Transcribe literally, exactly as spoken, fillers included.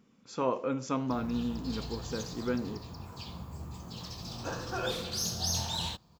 sort of earn some money in the process even if